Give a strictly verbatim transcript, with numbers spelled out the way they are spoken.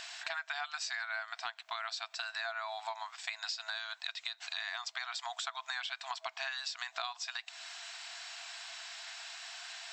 Jag kan inte heller se det med tanke på hur det har sett tidigare och var man befinner sig nu. Jag tycker att en spelare som också har gått ner sig, Thomas Partey, som inte alls är lika...